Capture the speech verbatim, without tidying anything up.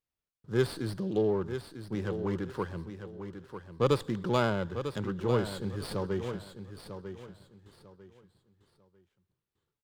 This is the Lord. This is we have Lord. waited for him. We have waited for him. Let us be glad Let us and be rejoice glad. in his salvation. In his salvation.